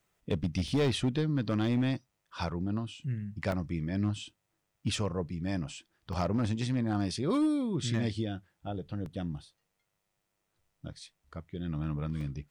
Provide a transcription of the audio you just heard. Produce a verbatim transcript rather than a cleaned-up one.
Επιτυχία ισούται με το να είμαι χαρούμενος, mm. ικανοποιημένος, ισορροπημένος. Το χαρούμενος δεν σημαίνει να είμαι εσύ, ου, συνέχεια, ναι. Α, λεπτόν για μας. Εντάξει, κάποιον ενωμένο πράγμα γιατί.